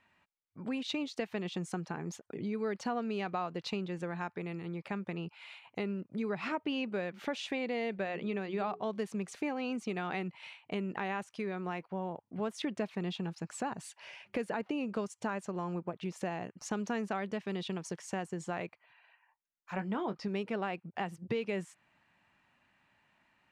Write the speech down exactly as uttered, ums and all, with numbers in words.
we change definitions sometimes. You were telling me about the changes that were happening in your company, and you were happy but frustrated, but you know, you all, all this mixed feelings, you know, and and I ask you, I'm like, well, what's your definition of success? Because I think it goes ties along with what you said. Sometimes our definition of success is like, I don't know, to make it like as big as